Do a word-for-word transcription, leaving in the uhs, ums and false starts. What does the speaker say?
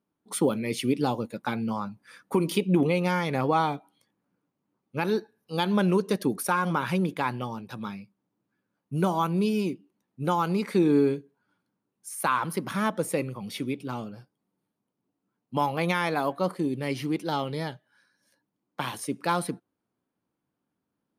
ส่วนในชีวิตเราเกี่ยวกับการนอนคุณคิดดูง่ายๆนะว่างั้นงั้นมนุษย์จะถูกสร้างมาให้มีการนอนทำไมนอนนี่นอนนี่คือ สามสิบห้าเปอร์เซ็นต์ ของชีวิตเรานะมองง่ายๆแล้วก็คือในชีวิตเราเนี่ย แปดสิบ เก้าสิบ